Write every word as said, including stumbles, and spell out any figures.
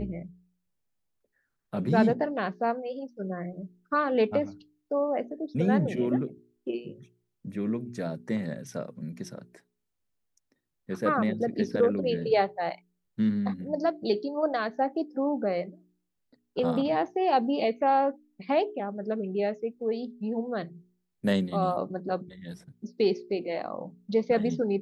है। अभी ज्यादातर नासा में ही सुना है। हाँ, हाँ लेटेस्ट हाँ। तो ऐसे कुछ सुना नहीं, नहीं है जो ना लोग कि। जो लोग जाते हैं ऐसा उनके साथ, जैसे हाँ अपने यहाँ से मतलब कई सारे इसरो तो लोग गए। इंडिया का है। हम्म हम्म, हम्म। मतलब लेकिन वो नासा के थ्रू गए ना। हाँ। इंडिया से अभी ऐसा है क्या, मतलब इंडिया से कोई ह्यूमन नहीं नहीं नहीं, मतलब नहीं ऐसा। स्पेस पे गया हो, जैसे अभी नहीं। सुनीता